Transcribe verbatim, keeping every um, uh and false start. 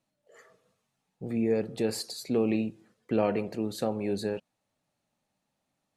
We're just slowly plodding through some user